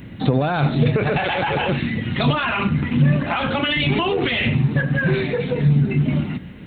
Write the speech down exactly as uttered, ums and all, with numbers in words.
To last. Come on, I'm, how come it ain't moving?